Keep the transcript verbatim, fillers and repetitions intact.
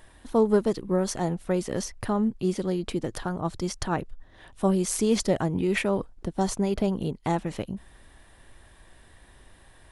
For vivid words and phrases come easily to the tongue of this type, for he sees the unusual, the fascinating in everything.